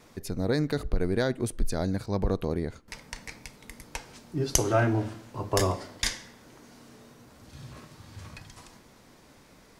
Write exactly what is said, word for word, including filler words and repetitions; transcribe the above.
Це на ринках, перевіряють у спеціальних лабораторіях. І вставляємо в апарат.